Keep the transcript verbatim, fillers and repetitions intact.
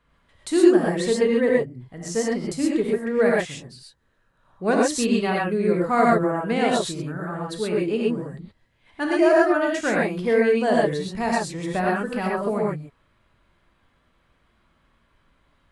Two letters had been written and sent in two different directions, one speeding out of New York Harbor on a mail steamer on its way to England, and the other on a train carrying letters and passengers bound for California.